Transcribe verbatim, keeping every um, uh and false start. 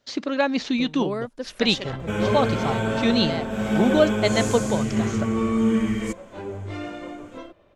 I programmi su YouTube, Spreaker, Spotify, TuneIn, Google e Apple Podcast.